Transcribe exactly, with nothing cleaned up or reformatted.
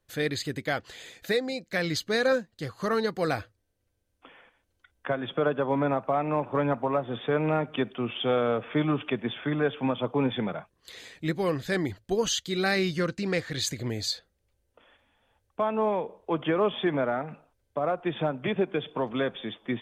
φέρει σχετικά. Θέμη, καλησπέρα και χρόνια πολλά. Καλησπέρα και από μένα πάνω, χρόνια πολλά σε σένα και τους ε, φίλους και τις φίλες που μας ακούνε σήμερα. Λοιπόν, Θέμη, πώς κυλάει η γιορτή μέχρι στιγμής? Πάνω, ο καιρός σήμερα, παρά τις αντίθετες προβλέψεις της